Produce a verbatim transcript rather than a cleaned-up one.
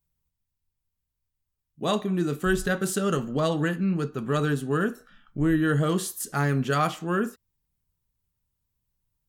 Welcome to the first episode of Well Written with the Brothers Worth. We're your hosts. I am Josh Worth.